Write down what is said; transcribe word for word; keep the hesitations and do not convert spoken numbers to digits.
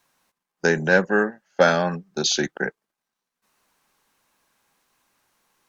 They never found the secret.